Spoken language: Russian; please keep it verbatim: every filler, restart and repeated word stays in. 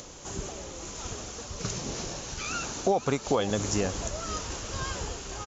О, прикольно, где?